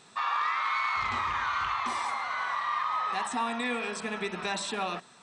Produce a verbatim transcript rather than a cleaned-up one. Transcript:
That's how I knew it was going to be the best show.